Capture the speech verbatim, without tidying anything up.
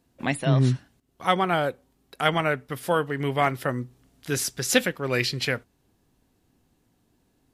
myself. Mm-hmm. I want to, I want to, before we move on from this specific relationship,